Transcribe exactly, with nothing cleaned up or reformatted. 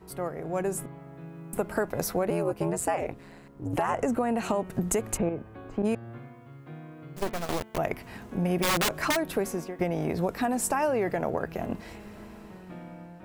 story? What is the purpose? What are you looking to say? That is going to help dictate to you what they're going to look like. Maybe what color choices you're going to use, what kind of style you're going to work in.